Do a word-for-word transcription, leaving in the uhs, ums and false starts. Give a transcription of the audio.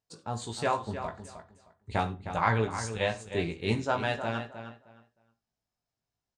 aan sociaal contact. We gaan dagelijks de strijd tegen eenzaamheid aan.